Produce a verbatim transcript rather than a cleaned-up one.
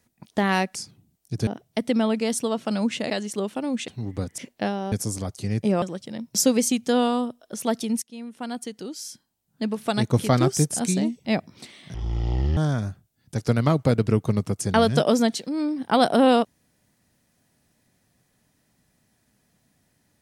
tak je to... etymologie slova fanoušek, kází slovo fanoušek. Vůbec. Uh, Něco z latiny? Jo, z latiny. Souvisí to s latinským fanacitus, nebo fanakitus. Jako fanatický? Asi. Jo. Ah, tak to nemá úplně dobrou konotaci, ne? Ale to označuje... Mm, ale... Uh,